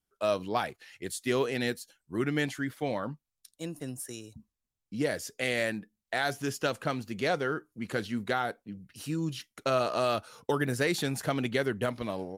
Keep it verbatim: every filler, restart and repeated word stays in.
of life. It's still in its rudimentary form. Infancy. Yes. And as this stuff comes together, because you've got huge uh, uh, organizations coming together, dumping a